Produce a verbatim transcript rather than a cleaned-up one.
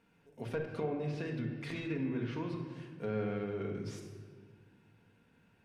En fait, quand on essaye de créer des nouvelles choses, euh,